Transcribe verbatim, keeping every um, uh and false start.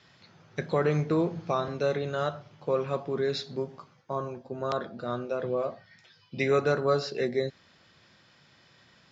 According to Pandharinath Kolhapure's book on Kumar Gandharva, Deodhar was against